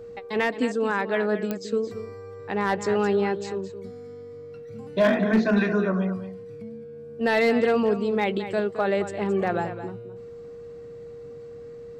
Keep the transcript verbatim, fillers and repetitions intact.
એનાથી જ હું આગળ વધી છું અને આજે હું અહીંયા છું. ક્યાં એડમિશન લીધું તમે? Narendra Modi medical college અહેમદાબાદમાં.